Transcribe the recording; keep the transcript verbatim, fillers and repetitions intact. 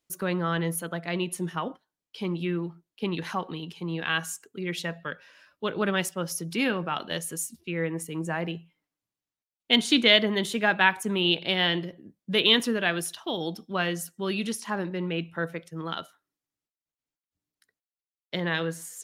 going on and said, like, I need some help. Can you, can you help me? Can you ask leadership, or what, what am I supposed to do about this, this fear and this anxiety? And she did. And then she got back to me. And the answer that I was told was, well, you just haven't been made perfect in love. And I was